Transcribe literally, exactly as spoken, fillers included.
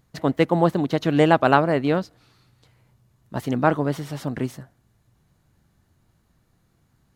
Les conté cómo este muchacho lee la palabra de Dios, mas sin embargo ves esa sonrisa.